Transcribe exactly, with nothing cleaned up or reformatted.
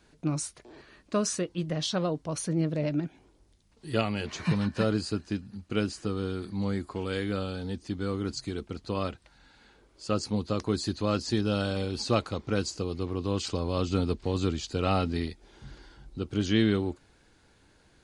To se i dešava u poslednje vreme. Ja neću komentarisati predstave mojih kolega, niti beogradski repertoar. Sad smo u takvoj situaciji da je svaka predstava dobrodošla, važno je da pozorište radi, da preživi ovu